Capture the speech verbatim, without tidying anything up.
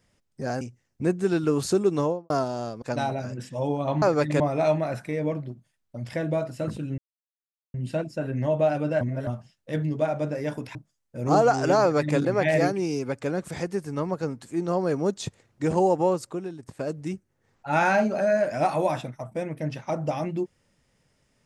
يعني ندل اللي وصل له ان هو ما ما لا كان لا، بس هو هم ما كان. هم لا هم اذكياء برضو. انت متخيل بقى تسلسل المسلسل ان هو بقى بدأ لما ابنه بقى بدأ ياخد حق اه روب لا لا، ويبدأ انه بكلمك يحارب. يعني بكلمك في حتة ان هم كانوا متفقين ان هو ما يموتش. جه هو بوظ كل الاتفاقات دي. ايوه ايوه، لا هو عشان حرفيا ما كانش حد عنده